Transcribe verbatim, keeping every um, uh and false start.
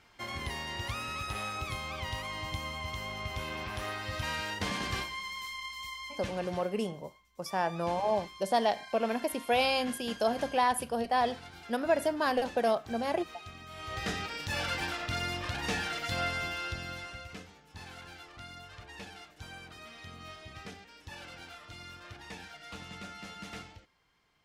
Con el humor gringo, o sea, no, o sea, la, por lo menos que si Friends y todos estos clásicos y tal, no me parecen malos, pero no me da risa.